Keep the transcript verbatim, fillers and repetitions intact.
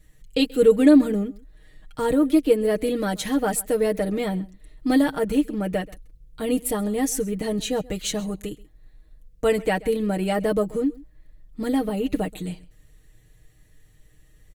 एक रुग्ण म्हणून, आरोग्य केंद्रातील माझ्या वास्तव्यादरम्यान मला अधिक मदत आणि चांगल्या सुविधांची अपेक्षा होती, पण त्यातील मर्यादा बघून मला वाईट वाटले.